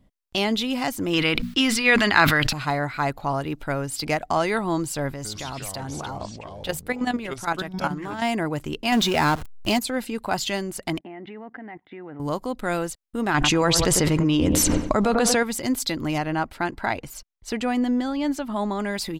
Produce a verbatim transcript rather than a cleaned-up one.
Angie has made it easier than ever to hire high-quality pros to get all your home service jobs, jobs done, well. done well. Just bring them your Just project them online your... or with the Angie app, answer a few questions, and Angie will connect you with local pros who match your specific needs, or book a service instantly at an upfront price. So join the millions of homeowners who